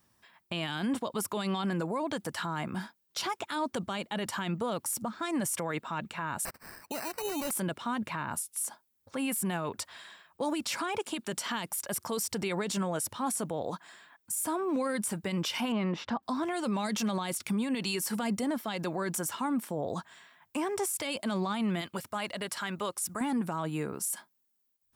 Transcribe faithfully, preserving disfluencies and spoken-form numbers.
and what was going on in the world at the time. Check out the Bite at a Time Books Behind the Story podcast, wherever you listen to podcasts. Please note, while we try to keep the text as close to the original as possible, some words have been changed to honor the marginalized communities who've identified the words as harmful, and to stay in alignment with Bite at a Time Books' brand values.